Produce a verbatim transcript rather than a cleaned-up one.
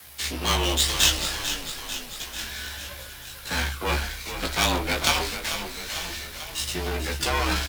Мама услышала. Так, вот, каталог готов. Стена готова.